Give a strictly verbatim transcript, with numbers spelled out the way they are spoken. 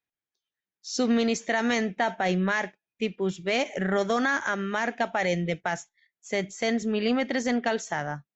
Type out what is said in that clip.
Subministrament tapa i marc tipus B rodona amb marc aparent de pas set-cents mil·límetres en calçada.